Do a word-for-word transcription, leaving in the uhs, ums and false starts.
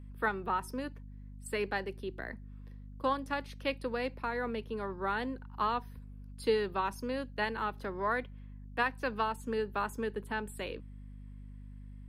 from Vosmuth, saved by the Keeper. Colton Touch kicked away Pyro, making a run off to Vosmuth, then off to Rord. Back to Vosmuth. Vosmuth attempts save.